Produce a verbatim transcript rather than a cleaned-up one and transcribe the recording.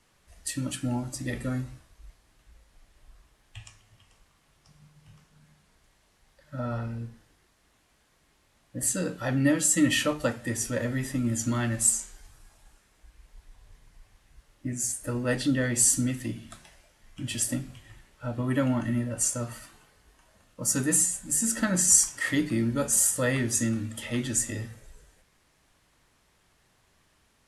too much more to get going. Uh, it's a, I've never seen a shop like this where everything is minus. Is the legendary smithy. Interesting. Uh, but we don't want any of that stuff. Also, this this is kind of creepy. We've got slaves in cages here.